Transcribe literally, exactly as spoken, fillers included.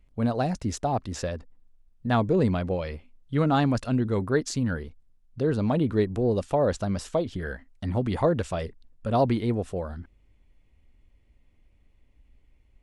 When at last he stopped, he said, "Now, Billy, my boy, you and I must undergo great scenery. There's a mighty great bull of the forest I must fight here, and he'll be hard to fight, but I'll be able for him."